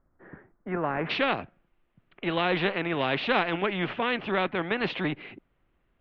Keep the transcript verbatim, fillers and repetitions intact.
Elisha. Elijah and Elisha. And what you find throughout their ministry